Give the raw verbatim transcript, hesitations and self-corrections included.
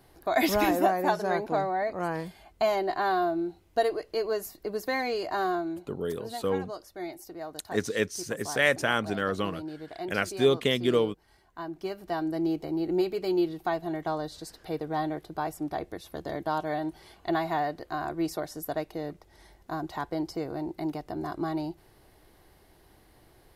course, because right, that's right, how exactly. the Marine Corps works. Right. And um, but it it was it was very um, the rails. It was an incredible so experience to be able to touch. It's it's it's sad times in Arizona, and, and I still can't to, get over. Um, give them the need they needed. Maybe they needed five hundred dollars just to pay the rent or to buy some diapers for their daughter, and and I had uh, resources that I could um, tap into and, and get them that money.